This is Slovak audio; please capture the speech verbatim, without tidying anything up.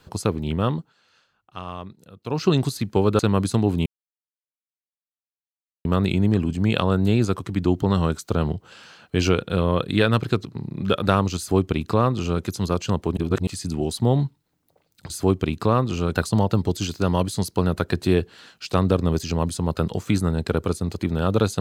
ako sa vnímam. A trošilinku si povedať, aby som bol vnímaný inými ľuďmi, ale nie je ako keby do úplného extrému. Vieš, že ja napríklad dám, že svoj príklad, že keď som začínal podnikať v dvetisícosem, svoj príklad, že tak som mal ten pocit, že teda mal by som spĺňať také tie štandardné veci, že mal by som mať ten office na nejaké reprezentatívnej adrese,